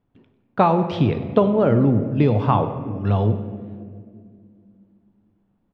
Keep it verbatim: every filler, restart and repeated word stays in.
高铁东二路六号五楼。